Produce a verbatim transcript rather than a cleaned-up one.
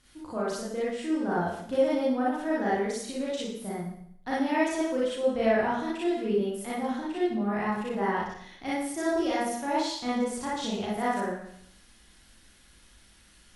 course of their true love, given in one of her letters to Richardson, a narrative which will bear a hundred readings and a hundred more after that, and still be as fresh and as touching as ever.